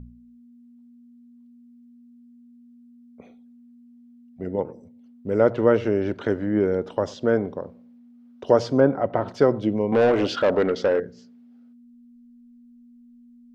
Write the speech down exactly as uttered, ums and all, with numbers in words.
Mais bon. Mais là, tu vois, je- j'ai prévu euh, trois semaines, quoi. Trois semaines à partir du moment où je serai à Buenos Aires.